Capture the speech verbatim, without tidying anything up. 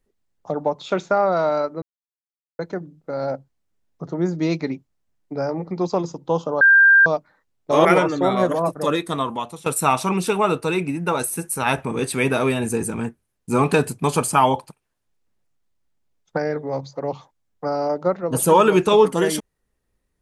اربعتاشر ساعة ده راكب آه، أتوبيس بيجري، ده ممكن توصل ل ستاشر ولا. لو اه من فعلا أسوان انا هيبقى رحت أقرب. الطريق كان اربعتاشر ساعه. شرم الشيخ بعد الطريق الجديد ده بقى ست ساعات، ما بقتش بعيده قوي يعني زي زمان. زمان كانت اتناشر ساعه واكتر. مش عارف بقى بصراحة، فجرب بس هو أشوف اللي لو بيطول مسافر طريق شرم بعيد.